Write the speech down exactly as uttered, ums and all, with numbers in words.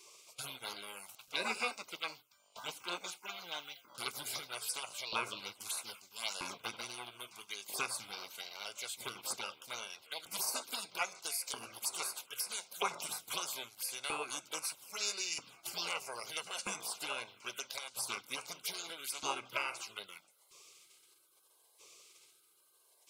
Dann, wenn ich hätte, dann das Geld nicht bringen an mich. Das ist in der Sache level mit mich mit Wally. But then you remember the accessory thing. I just couldn't stop playing. No, there's something about this game. It's just, it's not quite just pleasant, you know? It, it's really clever in a man's done with the concept. You can tell there's a lot of passion in it.